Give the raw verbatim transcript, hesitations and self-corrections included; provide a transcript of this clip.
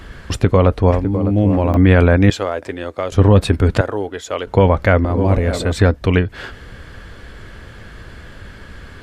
Mustikoilla tuo mummolla mieleen isoäitini, joka asui Ruotsinpyhtään Ruukissa, oli kova käymään marjassa ja sieltä tuli